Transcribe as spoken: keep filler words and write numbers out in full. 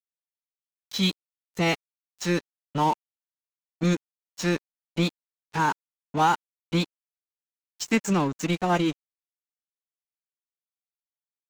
季節の移り変わり。季節の移り変わり。